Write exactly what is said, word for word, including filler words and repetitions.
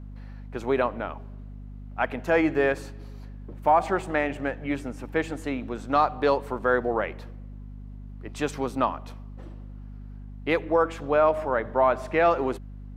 because we don't know. I can tell you this, phosphorus management used in sufficiency was not built for variable rate. It just was not. It works well for a broad scale. It was